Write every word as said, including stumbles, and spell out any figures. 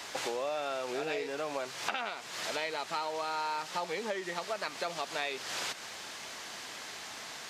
của Nguyễn Hy nữa đúng không anh? Ở đây là phao phao Nguyễn Hy thì không có nằm trong hộp này.